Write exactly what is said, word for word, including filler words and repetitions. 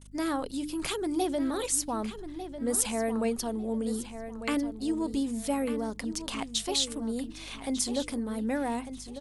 Now you can come and live in my swamp, Miss Heron went on warmly, and you will be very welcome to catch fish for me and to look in my mirror.